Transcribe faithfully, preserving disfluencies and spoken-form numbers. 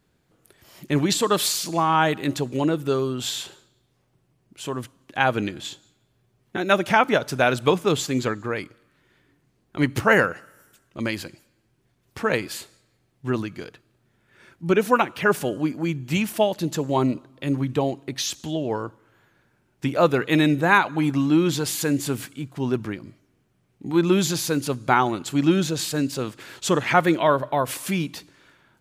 And we sort of slide into one of those sort of avenues. Now, now the caveat to that is both those things are great. I mean, prayer, amazing. Praise, really good. But if we're not careful, we, we default into one and we don't explore the other. And in that, we lose a sense of equilibrium. We lose a sense of balance. We lose a sense of sort of having our, our feet